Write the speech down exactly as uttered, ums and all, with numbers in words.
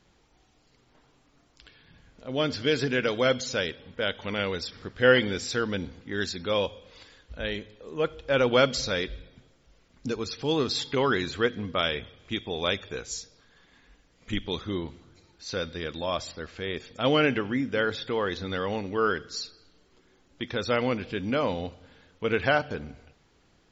I once visited a website back when I was preparing this sermon years ago. I looked at a website that was full of stories written by people like this, people who said they had lost their faith. I wanted to read their stories in their own words because I wanted to know what had happened